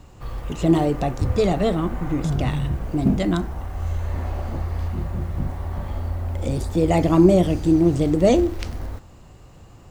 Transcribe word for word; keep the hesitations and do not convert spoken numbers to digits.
Je n'avais pas quitté l'Aveyron jusqu'à maintenant. Et c'est la grand-mère qui nous élevait.